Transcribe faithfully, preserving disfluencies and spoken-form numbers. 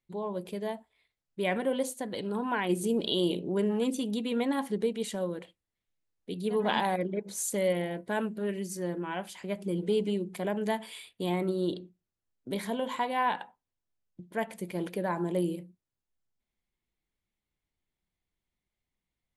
اسبوع وكده بيعملوا لستة بان هم عايزين ايه وان انتي تجيبي منها في البيبي شاور. بيجيبوا تمام. بقى لبس، بامبرز، معرفش حاجات للبيبي والكلام ده يعني. بيخلوا الحاجة براكتيكال كده، عملية.